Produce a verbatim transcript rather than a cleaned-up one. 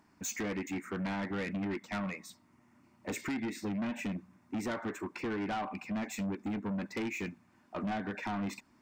a strategy for Niagara and Erie counties. As previously mentioned, these efforts were carried out in connection with the implementation of Niagara County's